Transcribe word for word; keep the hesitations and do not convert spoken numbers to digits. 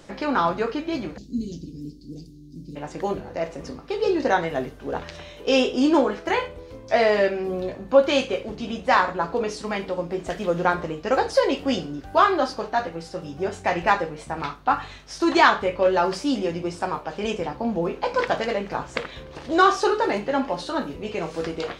Anche un audio che vi aiuta nella prima lettura, anche nella seconda, nella terza, insomma, che vi aiuterà nella lettura. E inoltre ehm, potete utilizzarla come strumento compensativo durante le interrogazioni, quindi quando ascoltate questo video scaricate questa mappa, studiate con l'ausilio di questa mappa, tenetela con voi e portatevela in classe. No, assolutamente non possono dirvi che non potete